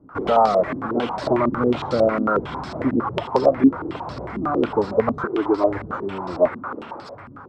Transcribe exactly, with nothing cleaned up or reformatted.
Tak, najpopularniejsze filmy z Holandii, no ale to w domaszych regionalnych się nie używa.